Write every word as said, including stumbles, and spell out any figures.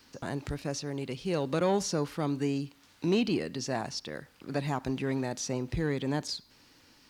and Professor Anita Hill, but also from the media disaster that happened during that same period. And that's